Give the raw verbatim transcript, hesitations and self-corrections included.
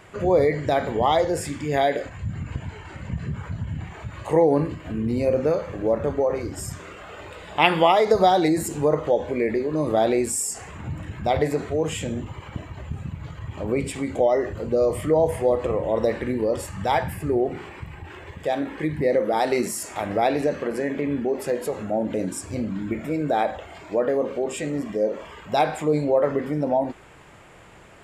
poet that why the city had grown near the water bodies and why the valleys were populated. You know, valleys, that is a portion which we call the flow of water or that rivers. That flow can prepare valleys, and valleys are present in both sides of mountains. In between that, whatever portion is there, that flowing water between the mountains